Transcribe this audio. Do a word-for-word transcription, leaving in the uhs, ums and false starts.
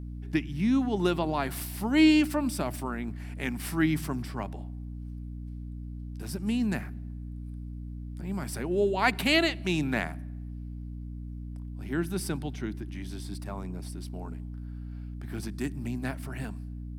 that you will live a life free from suffering and free from trouble. Doesn't mean that. Now you might say, well, why can't it mean that? Well, here's the simple truth that Jesus is telling us this morning. Because it didn't mean that for him.